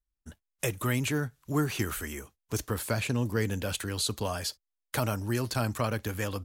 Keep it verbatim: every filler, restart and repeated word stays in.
At Grainger, we're here for you with professional-grade industrial supplies. Count on real-time product availability